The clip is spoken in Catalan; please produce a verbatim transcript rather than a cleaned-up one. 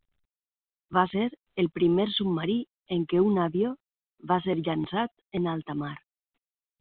Va ser el primer submarí en què un avió va ser llançat en alta mar.